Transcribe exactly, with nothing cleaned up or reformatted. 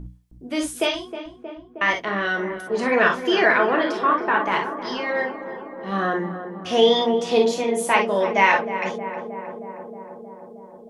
The same that, um, you're talking about fear, I wanna talk about that fear, um, pain, tension cycle that I